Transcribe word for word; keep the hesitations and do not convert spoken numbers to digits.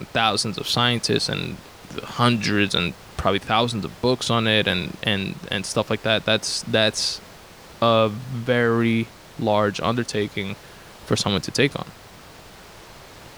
thousands of scientists and hundreds and probably thousands of books on it and, and, and stuff like that. That's that's a very large undertaking for someone to take on.